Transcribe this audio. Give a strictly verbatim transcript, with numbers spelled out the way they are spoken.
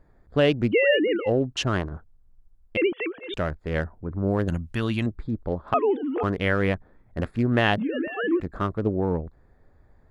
Plague began in old China. Start there, with more than a billion people huddled in one area and a few mad to conquer the world.